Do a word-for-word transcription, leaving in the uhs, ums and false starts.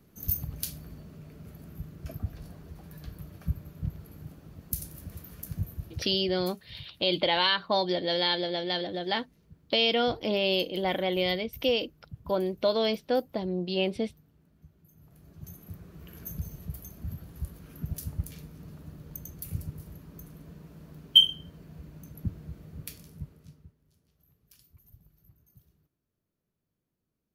chido, el trabajo, bla, bla, bla, bla, bla, bla, bla, bla, bla. Pero eh, la realidad es que con todo esto también se